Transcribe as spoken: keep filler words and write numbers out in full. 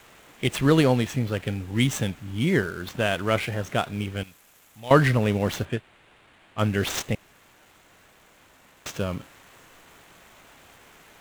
It's really only seems like in recent years that Russia has gotten even marginally more sophisticated understand system